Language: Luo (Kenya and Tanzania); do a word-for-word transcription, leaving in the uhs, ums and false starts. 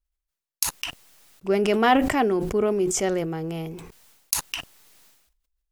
Gwenge mar Kano puro michele mang'eny